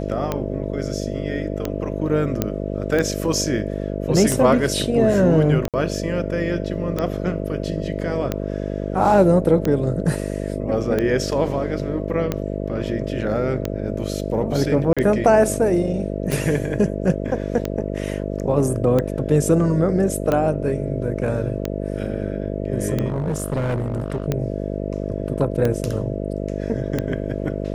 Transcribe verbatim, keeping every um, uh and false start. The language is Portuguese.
tal, alguma coisa assim, e aí estão procurando. Até se fosse fossem vagas tipo tinha... júnior, baixo, sim, eu até ia te mandar pra, pra te indicar lá. Ah, não, tranquilo. Mas aí é só vagas mesmo pra, pra gente já, é dos próprios C N P Q. Eu vou tentar essa aí, hein? Pós-doc, tô pensando no meu mestrado ainda, cara. É, pensando no meu mestrado ainda, não tô com puta pressa não.